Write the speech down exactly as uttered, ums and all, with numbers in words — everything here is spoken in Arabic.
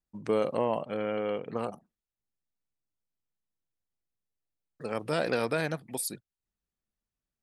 ب... اه آه، الغ- الغردقه الغردقه هنا بصي.